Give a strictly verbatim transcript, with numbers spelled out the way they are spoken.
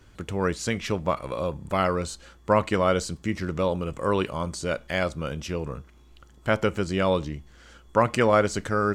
respiratory syncytial vi uh, virus, bronchiolitis, and future development of early onset asthma in children. Pathophysiology. Bronchiolitis occurs